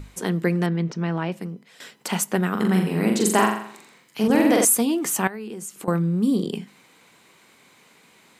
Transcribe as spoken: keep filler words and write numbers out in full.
and bring them into my life and test them out in my marriage is that I learned that saying sorry is for me.